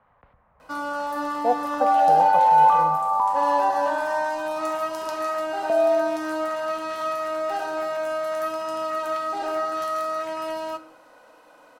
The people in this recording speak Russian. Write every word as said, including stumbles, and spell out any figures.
Ох, хочу, посмотрим.